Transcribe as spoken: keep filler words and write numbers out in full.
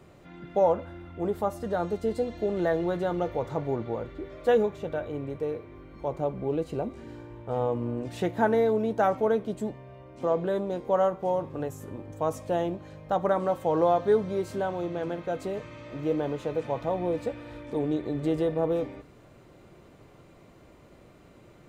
পর উনি ফার্স্টে জানতে চেয়েছেন কোন ল্যাঙ্গুয়েজে আমরা কথা বলবো আর কি, যাই হোক সেটা হিন্দিতে কথা বলেছিলাম। সেখানে উনি তারপরে কিছু প্রবলেম করার পর মানে ফার্স্ট টাইম তারপরে আমরা ফলো আপেও গিয়েছিলাম ওই ম্যামের কাছে, গিয়ে ম্যামের সাথে কথাও হয়েছে। তো উনি যে যেভাবে